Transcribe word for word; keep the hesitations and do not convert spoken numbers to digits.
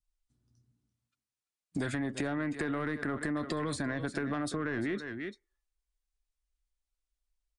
Definitivamente, Lore, creo que no todos los N F Ts van a sobrevivir.